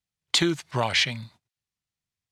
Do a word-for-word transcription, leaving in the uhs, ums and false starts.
toothbrushing.